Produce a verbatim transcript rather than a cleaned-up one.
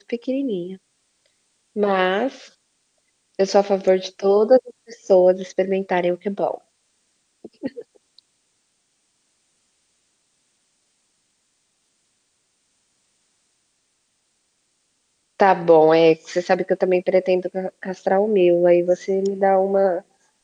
pequenininha. Mas eu sou a favor de todas as pessoas experimentarem o que é bom. Tá bom, é, você sabe que eu também pretendo ca castrar o meu, aí você me dá uma